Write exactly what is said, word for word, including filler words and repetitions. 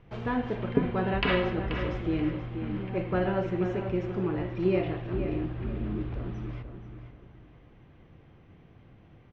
Bastante, porque el cuadrado es lo que sostiene. El cuadrado se dice que es como la tierra también.